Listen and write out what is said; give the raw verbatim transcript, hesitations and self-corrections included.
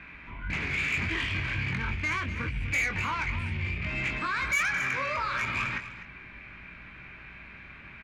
Not bad for spare parts.